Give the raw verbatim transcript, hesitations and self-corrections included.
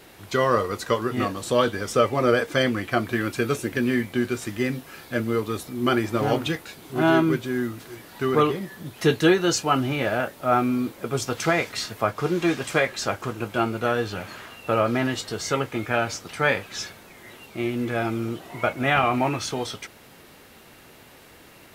Joro, it's got written yeah. on the side there. So if one of that family come to you and said, listen, can you do this again, and we'll just, money's no um, object, would, um, you, would you do it well, again? To do this one here, um, it was the tracks. If I couldn't do the tracks, I couldn't have done the dozer. But I managed to silicon cast the tracks, and um, but now I'm on a source of